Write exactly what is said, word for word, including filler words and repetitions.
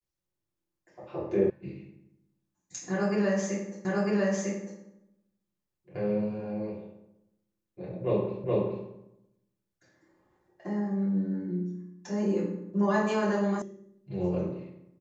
حطيت. راجل ولا ست؟ راجل ولا ست؟ آه راجل راجل. أم... طيب، مغني ولا ممثل؟ مغني.